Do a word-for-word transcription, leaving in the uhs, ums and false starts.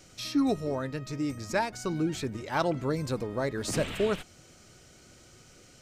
shoehorned into the exact solution the addled brains of the writer set forth.